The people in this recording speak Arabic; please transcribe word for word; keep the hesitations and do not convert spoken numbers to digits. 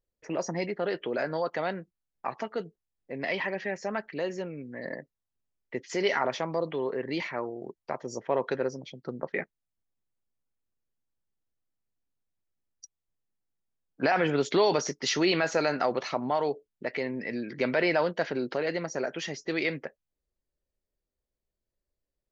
اصلا هي دي طريقته، لان هو كمان اعتقد ان اي حاجه فيها سمك لازم آه، تتسلق، علشان برضو الريحه وبتاعه الزفاره وكده لازم عشان تنضف يعني. لا مش بتسلقه، بس بتشويه مثلا او بتحمره، لكن الجمبري لو انت في الطريقه دي ما سلقتوش هيستوي امتى؟